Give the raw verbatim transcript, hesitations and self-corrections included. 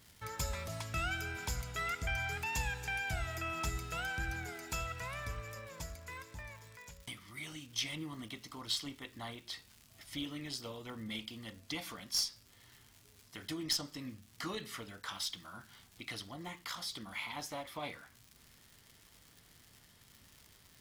They really genuinely get to go to sleep at night feeling as though they're making a difference. They're doing something good for their customer, because when that customer has that fire,